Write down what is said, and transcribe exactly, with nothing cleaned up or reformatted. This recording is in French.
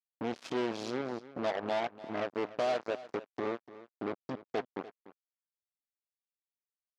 Monsieur Gilles Normand n'avait pas accepté le quiproquo.